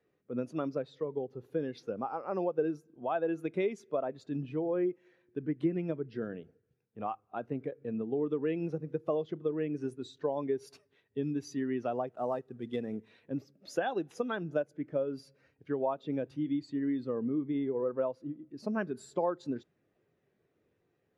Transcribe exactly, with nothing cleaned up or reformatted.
but then sometimes I struggle to finish them. I, I don't know what that is, why that is the case, but I just enjoy the beginning of a journey. You know, I, I think in the Lord of the Rings, I think the Fellowship of the Rings is the strongest in the series. I like I like the beginning. And sadly, sometimes that's because if you're watching a T V series or a movie or whatever else, you, sometimes it starts and there's